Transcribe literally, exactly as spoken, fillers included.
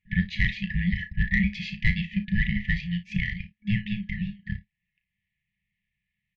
Accessibile la necessità di effettuare le fasi iniziali di ambiente video.